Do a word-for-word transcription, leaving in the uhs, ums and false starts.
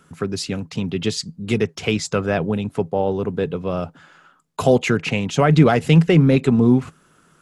for this young team to just get a taste of that winning football, a little bit of a culture change. So I do. I think they make a move.